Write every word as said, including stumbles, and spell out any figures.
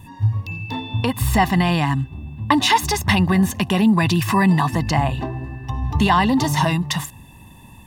It's seven a m and Chester's penguins are getting ready for another day. The island is home to